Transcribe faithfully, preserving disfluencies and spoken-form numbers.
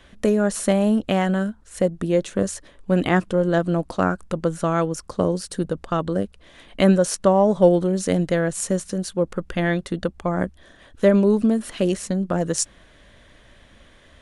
"They are saying, Anna," said Beatrice, when after eleven o'clock the bazaar was closed to the public, and the stall holders and their assistants were preparing to depart, their movements hastened by the